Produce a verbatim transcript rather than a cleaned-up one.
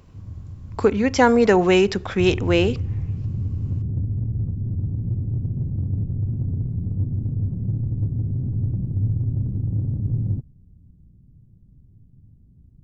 Could you tell me the way to Create Way?